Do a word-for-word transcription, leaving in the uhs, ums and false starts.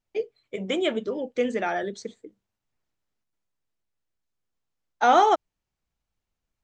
الدنيا بتقوم وبتنزل على لبس الفيلم. اه